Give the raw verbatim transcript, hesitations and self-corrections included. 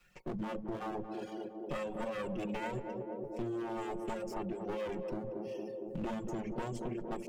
pour avoir de l'aide, pour faire ses devoirs et tout. Donc je pense que je peux